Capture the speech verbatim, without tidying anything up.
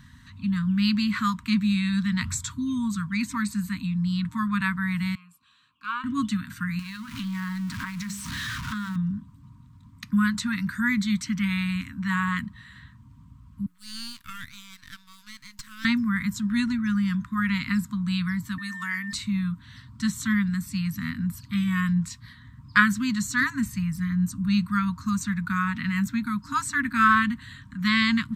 you know, maybe help give you the next tools or resources that you need for whatever it is, God will do it for you. And I just um, want to encourage you today that we are in a moment in time where it's really, really important as believers that we learn to discern the seasons. And as we discern the seasons, we grow closer to God. And as we grow closer to God, then